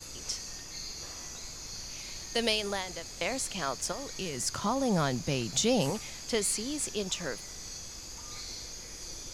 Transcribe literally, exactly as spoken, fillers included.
The Mainland Affairs Council is calling on Beijing to cease interference